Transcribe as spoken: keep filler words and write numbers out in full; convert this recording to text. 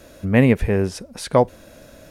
Many of his sculptures